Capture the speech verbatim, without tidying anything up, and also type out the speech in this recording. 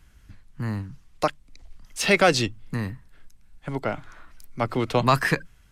네. 딱 세 가지. 네. 해볼까요? 마크부터. 마크.